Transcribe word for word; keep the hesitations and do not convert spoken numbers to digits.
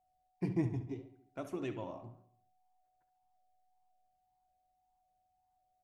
That's where they belong.